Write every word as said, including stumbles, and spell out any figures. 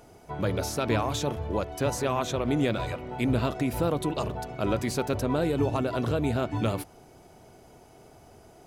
بين السابع عشر والتاسع عشر من يناير إنها قيثارة الأرض التي ستتمايل على أنغامها نهف